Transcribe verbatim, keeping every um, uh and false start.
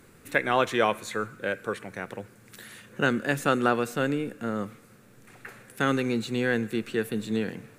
Technology Officer at Personal Capital. And I'm Ehsan Lavasani, uh, Founding Engineer and V P of Engineering.